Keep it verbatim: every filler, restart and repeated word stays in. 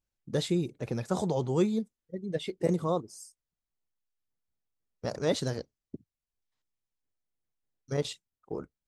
ده شيء، لكن انك تاخد عضويه دي ده شيء تاني خالص. ما- ماشي ده غ- ماشي قول.